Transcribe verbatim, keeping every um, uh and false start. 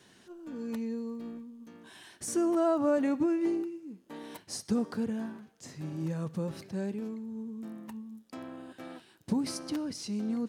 Слова любви сто крат я повторю. Пусть осенью